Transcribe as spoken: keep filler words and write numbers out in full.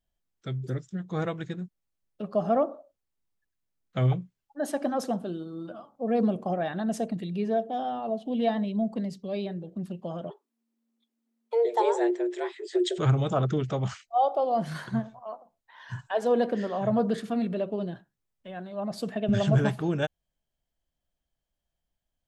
طب جربت تروح القاهرة قبل كده؟ القاهرة. اه. أنا ساكن أصلا في ال- قريب من القاهرة، يعني أنا ساكن في الجيزة، فعلى طول يعني ممكن أسبوعيا بكون في القاهرة. الجيزة انت بتروح عشان تشوف اهرامات على طول طبعا. اه طبعا. آه. عايز اقول لك ان الاهرامات بشوفها من البلكونه، يعني وانا الصبح كده مش لما اطلع. بلكونة.